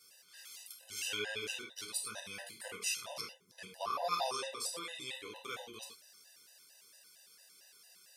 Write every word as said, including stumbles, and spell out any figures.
že dostane nejaký krč, ale ten plán, ale stojí niekde odpredu.